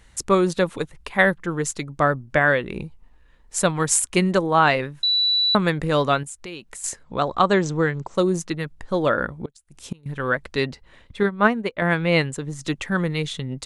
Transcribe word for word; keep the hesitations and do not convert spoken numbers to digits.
disposed of with characteristic barbarity. Some were skinned alive, some impaled on stakes, while others were enclosed in a pillar which the king had erected to remind the Aramaeans of his determination to